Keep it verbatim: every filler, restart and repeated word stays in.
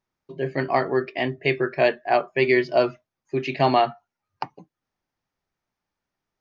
different artwork and paper cut out figures of Fuchikoma.